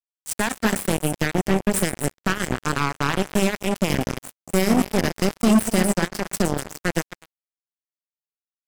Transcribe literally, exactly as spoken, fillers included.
Start by saving thirty-three percent with Prime on our body care and candles. Then get a fifteen cent bunch of tools for the